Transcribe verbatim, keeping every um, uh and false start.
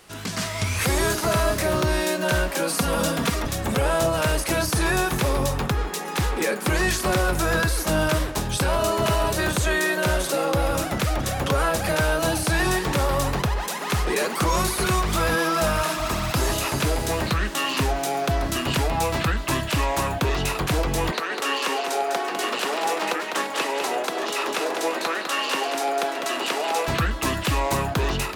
Квітла калина красна, бралась красиво, як прийшла весна. Ждала дівчина, ждала, плакала сильно, як уступила.